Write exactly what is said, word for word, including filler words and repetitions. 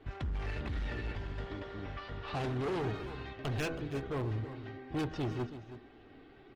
Hallo und herzlich willkommen. Hier ist